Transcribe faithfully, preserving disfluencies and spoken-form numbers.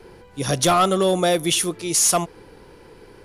यह जान लो मैं विश्व की सम